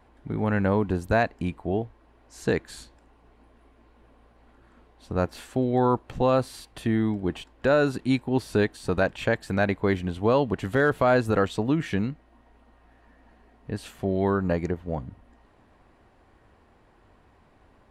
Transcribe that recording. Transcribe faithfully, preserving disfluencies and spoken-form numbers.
We want to know, does that equal six? So that's four plus two, which does equal six. So that checks in that equation as well, which verifies that our solution is four, negative one.